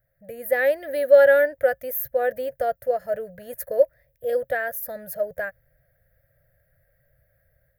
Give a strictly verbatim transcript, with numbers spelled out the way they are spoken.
design विवरण प्रतिस्पर्धी तत्त्वहरू बिचको एउटा सम्झौता